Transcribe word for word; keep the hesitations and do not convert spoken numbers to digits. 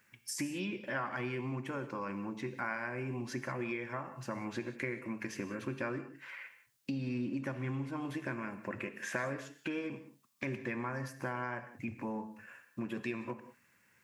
Sí, eh, hay mucho de todo, hay, muchi- hay música vieja, o sea, música que como que siempre he escuchado y, y también mucha música nueva, porque sabes que el tema de estar tipo mucho tiempo